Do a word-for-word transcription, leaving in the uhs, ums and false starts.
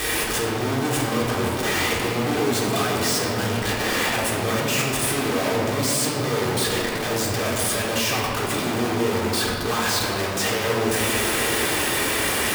Shock of evil winds, blasting and tail with